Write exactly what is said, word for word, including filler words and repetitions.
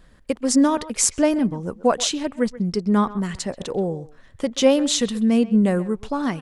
It was not explainable that what she had written did not matter at all, that James should have made no reply.